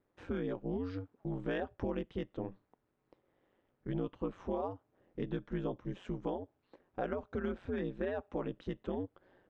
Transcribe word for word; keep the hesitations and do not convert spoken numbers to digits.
Feu est rouge ou vert pour les piétons. Une autre fois, et de plus en plus souvent, alors que le feu est vert pour les piétons,